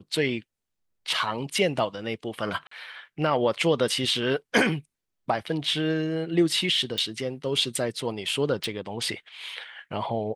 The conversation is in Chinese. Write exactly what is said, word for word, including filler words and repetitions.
最常见到的那部分了。那我做的其实百分之六七十的时间都是在做你说的这个东西。然后